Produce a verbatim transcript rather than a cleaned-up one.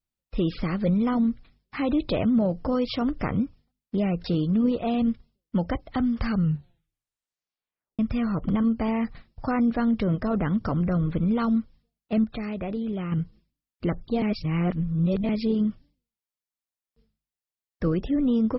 Thị xã Vĩnh Long, hai đứa trẻ mồ côi sống cảnh, gà chị nuôi em, một cách âm thầm. Em theo học năm ba, khoa Anh văn trường cao đẳng cộng đồng Vĩnh Long, em trai đã đi làm, lập gia sản nên ra riêng. Tuổi thiếu niên của